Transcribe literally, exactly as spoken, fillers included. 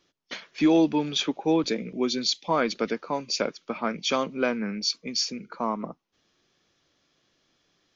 The album's recording was inspired by the concept behind John Lennon's Instant Karma!